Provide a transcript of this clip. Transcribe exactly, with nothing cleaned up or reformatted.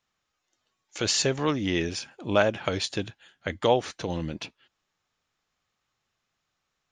For several years, Ladd hosted a golf tournament.